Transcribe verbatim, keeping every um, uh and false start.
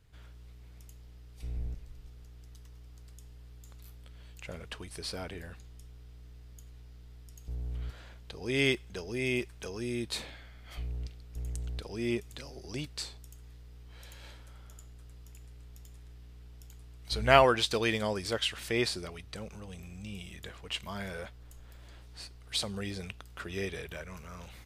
Trying to tweak this out here. Delete, delete, delete, delete, delete. So now we're just deleting all these extra faces that we don't really need, which Maya, for some reason, created. I don't know.